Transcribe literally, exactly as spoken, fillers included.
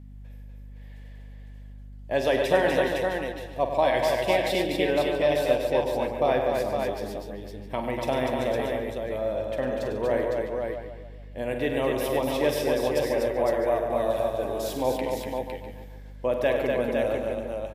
As I turn, I turn it up higher. I can't seem to get it up past that four point five for some reason. How many times I uh, turn it to the right. And I did notice once yesterday, once I got it wired up, that it was smoking. But that could have been